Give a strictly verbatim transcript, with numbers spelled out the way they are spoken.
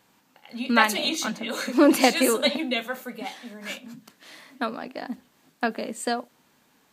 You, that's what you should do. On tattoo. Just so that you never forget your name. Oh my god. Okay, so